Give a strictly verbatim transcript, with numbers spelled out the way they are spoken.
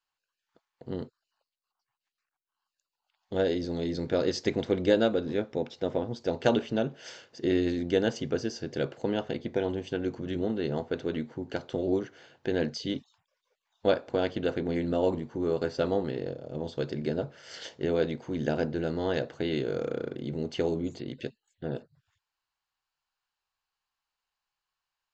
Mm. Ouais, ils ont, ils ont perdu. Et c'était contre le Ghana, bah déjà, pour petite information, c'était en quart de finale. Et le Ghana, s'il passait, c'était la première équipe à aller en demi-finale de Coupe du Monde. Et en fait, ouais, du coup, carton rouge, penalty. Ouais, première équipe d'Afrique. Bon, il y a eu le Maroc, du coup, euh, récemment, mais euh, avant, ça aurait été le Ghana. Et ouais, du coup, ils l'arrêtent de la main. Et après, euh, ils vont au tir au but. Et puis, ouais.